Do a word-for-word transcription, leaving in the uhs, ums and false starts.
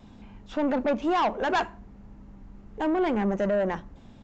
ชวนกันไปเที่ยวแล้วแบบแล้วเมื่อไหร่งานมันจะเดินอะ